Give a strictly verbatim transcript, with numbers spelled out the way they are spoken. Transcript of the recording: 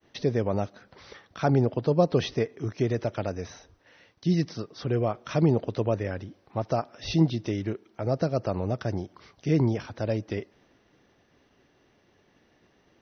してではなく、神の言葉として受け入れたからです。事実、それは神の言葉であり、また信じているあなた方の中に現に働いて